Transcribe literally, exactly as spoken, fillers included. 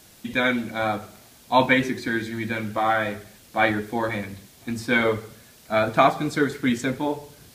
Be done. Uh, all basic serves are going to be done by by your forehand, and so uh, the topspin serve is pretty simple.